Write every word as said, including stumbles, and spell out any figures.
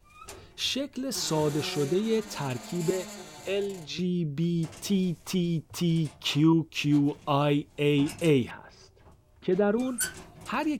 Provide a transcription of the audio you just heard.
شکل ساده شده ترکیب ال جی بی تی تی تی کیو کیو آی ای ای هست که در اون هر یک